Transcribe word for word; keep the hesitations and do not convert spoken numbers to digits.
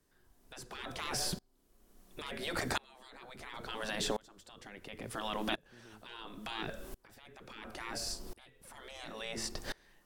this podcast, maybe you could come over and we can have a conversation, which I'm still trying to kick it for a little bit. Um, but I feel like the podcast, it, for me at least,